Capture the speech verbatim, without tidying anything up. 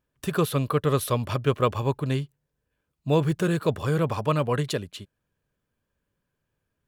ଆର୍ଥିକ ସଙ୍କଟର ସମ୍ଭାବ୍ୟ ପ୍ରଭାବକୁ ନେଇ ମୋ ଭିତରେ ଏକ ଭୟର ଭାବନା ବଢ଼ିଚାଲିଛି।